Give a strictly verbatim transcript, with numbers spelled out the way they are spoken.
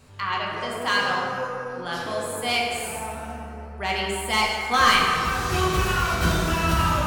Out of the saddle. Level six. Ready, set, climb.